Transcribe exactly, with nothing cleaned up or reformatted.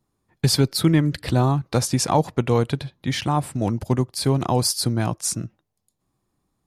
Es wird zunehmend klar, dass dies auch bedeutet, die Schlafmohnproduktion auszumerzen.